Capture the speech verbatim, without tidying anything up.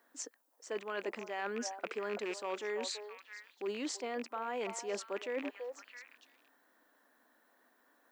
said one of the condemned, appealing to the soldiers. "Will you stand by and see us butchered?"